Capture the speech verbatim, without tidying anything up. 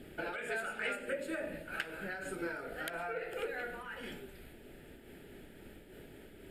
What is this, science fiction? I'll pass them out. Uh,